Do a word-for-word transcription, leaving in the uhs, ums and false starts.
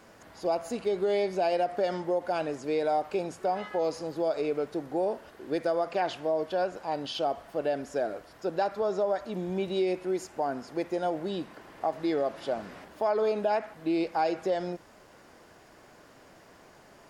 So at Seeker Graves, either Pembroke, Annisville or Kingston, persons were able to go with our cash vouchers and shop for themselves. So that was our immediate response within a week of the eruption. Following that, the items